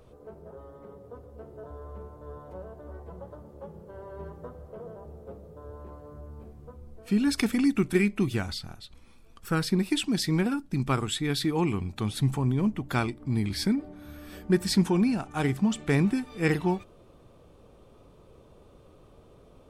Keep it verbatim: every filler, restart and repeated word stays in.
Φίλες και φίλοι του Τρίτου, γεια σας. Θα συνεχίσουμε σήμερα την παρουσίαση όλων των συμφωνιών του Καρλ Νίλσεν με τη συμφωνία αριθμός πέντε, έργο